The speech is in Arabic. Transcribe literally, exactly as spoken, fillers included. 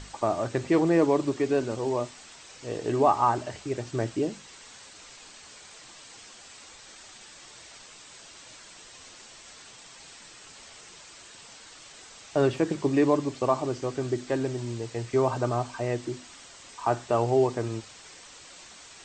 فكان في اغنيه برضو كده اللي هو آه، الوقعه الاخيره، سمعتيها؟ انا مش فاكر كوبليه برضو بصراحه، بس هو كان بيتكلم ان كان في واحده معاه في حياته حتى وهو كان